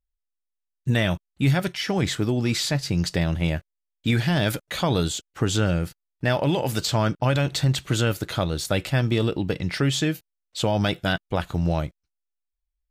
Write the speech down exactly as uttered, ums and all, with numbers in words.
Now, you have a choice with all these settings down here. You have colours preserve. Now, a lot of the time, I don't tend to preserve the colours. They can be a little bit intrusive, so I'll make that black and white.